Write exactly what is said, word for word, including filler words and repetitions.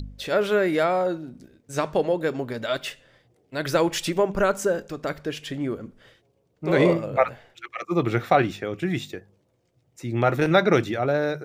Ciarze, ja zapomogę mogę dać. Jednak za uczciwą pracę to tak też czyniłem. No, no i bardzo, bardzo dobrze, chwali się, oczywiście. Sigmar wynagrodzi, ale